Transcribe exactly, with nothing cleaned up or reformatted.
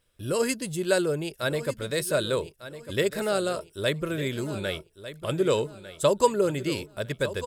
లోహిత్ జిల్లాలోని అనేక ప్రదేశాల్లో లేఖనాల లైబ్రరీలు ఉన్నాయి, అందులో చౌకమ్లోనిది అతిపెద్దది.